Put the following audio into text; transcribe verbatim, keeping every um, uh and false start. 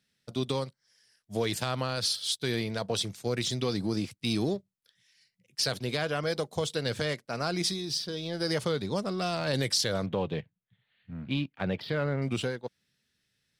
τούτον βοηθά μας στην αποσυμφόρηση του οδικού δικτύου. Ξαφνικά με το cost and effect ανάλυσης γίνεται διαφορετικό, αλλά δεν έξεραν τότε. Mm. Ή αν έξεραν τους